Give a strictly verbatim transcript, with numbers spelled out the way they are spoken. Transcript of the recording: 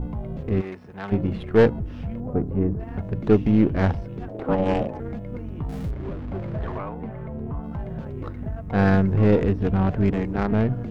is an L E D strip, which is the W S three twelve, and here is an Arduino Nano.